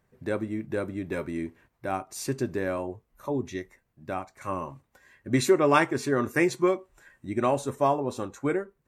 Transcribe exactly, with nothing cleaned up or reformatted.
w w w dot citadel kojic dot com. And be sure to like us here on Facebook. You can also follow us on Twitter